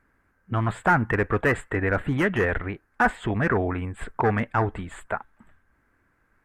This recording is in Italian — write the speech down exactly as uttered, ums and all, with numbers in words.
Nonostante le proteste della figlia Jerry, assume Rawlins come autista.